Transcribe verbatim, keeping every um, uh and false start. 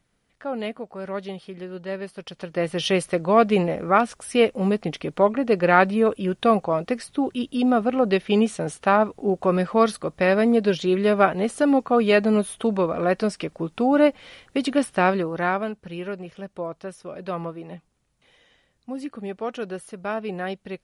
Kao neko ko je rođen hiljadu devetsto četrdeset šeste. godine, Vasks je umetničke poglede gradio i u tom kontekstu i ima vrlo definisan stav u kome horsko pevanje doživljava ne samo kao jedan od stubova letonske kulture, već ga stavlja u ravan prirodnih lepota svoje domovine. Muzikom je počeo da se bavi najpre